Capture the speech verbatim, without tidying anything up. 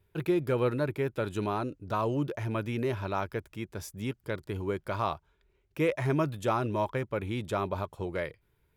کے گورنر کے ترجمان داؤد احمدی نے ہلاکت کی تصدیق کرتے ہوئے کہا کہ احمد جان موقع پر ہی جاں بحق ہو گئے۔